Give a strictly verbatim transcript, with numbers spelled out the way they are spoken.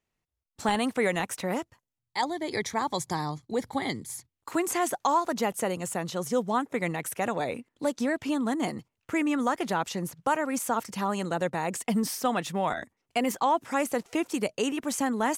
Planning for your next trip? Elevate your travel style with Quince. Quince has all the jet-setting essentials you'll want for your next getaway, like European linen, premium luggage options, buttery soft Italian leather bags, and so much more. And is all priced at fifty to eighty percent less